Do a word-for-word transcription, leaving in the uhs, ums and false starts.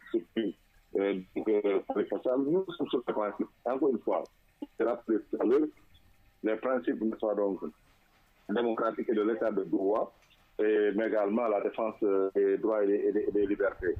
pour les façades, nous sommes sur le principe. Encore une fois, c'est rappelé tout à l'heure, les principes ne sont donc démocratiques et de l'état de droit, et, mais également la défense des droits et des, et des, et des libertés.